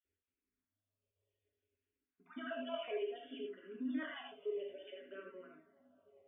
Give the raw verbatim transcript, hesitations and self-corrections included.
Будем разговаривать, Афинка, мне не нравится этот ваш разговор.